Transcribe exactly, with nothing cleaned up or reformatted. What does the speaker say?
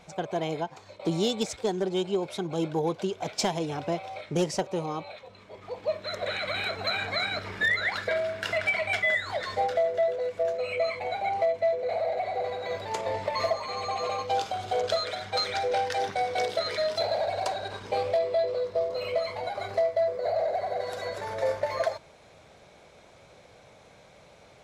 करता रहेगा। तो ये इसके अंदर जो है कि ऑप्शन भाई बहुत ही अच्छा है, यहाँ पे देख सकते हो आप।